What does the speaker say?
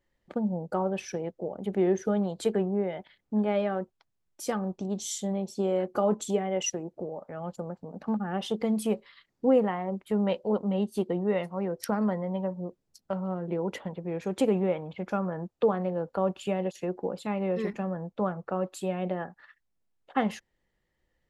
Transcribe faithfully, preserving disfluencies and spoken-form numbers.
分很高的水果，就比如说你这个月应该要降低吃那些高 G I 的水果，然后什么什么，他们好像是根据未来就每我每几个月，然后有专门的那个呃流程，就比如说这个月你是专门断那个高 G I 的水果，下一个月是嗯专门断高 G I 的碳水。